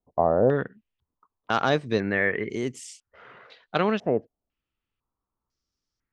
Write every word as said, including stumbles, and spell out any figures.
are. I- I've been there. I- It's I don't want to say